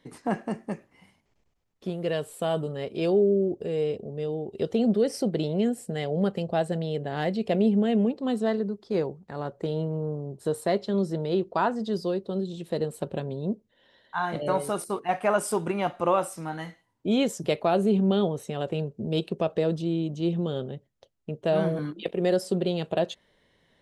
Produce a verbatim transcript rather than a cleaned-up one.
Que engraçado, né? Eu, eh, o meu, eu tenho duas sobrinhas, né? Uma tem quase a minha idade, que a minha irmã é muito mais velha do que eu. Ela tem dezessete anos e meio, quase dezoito anos de diferença para mim. Ah, então É, sua so- é aquela sobrinha próxima, né? isso, que é quase irmão, assim, ela tem meio que o papel de, de irmã, né? Então, Uhum. minha primeira sobrinha